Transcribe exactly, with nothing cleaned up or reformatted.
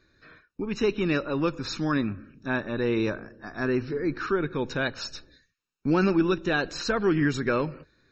We'll be taking a look this morning at, at a at a very critical text, one that we looked at several years ago,